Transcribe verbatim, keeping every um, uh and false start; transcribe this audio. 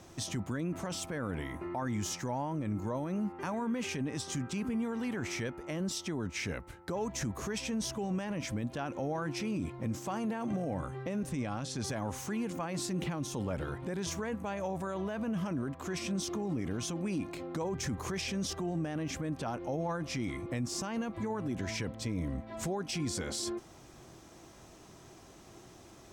is to bring prosperity. Are you strong and growing? Our mission is to deepen your leadership and stewardship. Go to christian school management dot org and find out more. Entheos is our free advice and counsel letter that is read by over eleven hundred Christian school leaders a week. Go to christian school management dot org and sign up your leadership team. For Jesus.